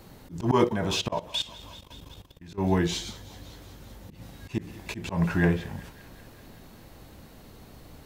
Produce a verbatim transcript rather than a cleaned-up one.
the work never stops. He's always keep, keeps on creating.